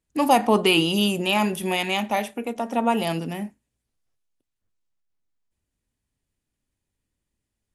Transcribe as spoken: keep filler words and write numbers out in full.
Não vai poder ir nem de manhã nem à tarde porque tá trabalhando, né?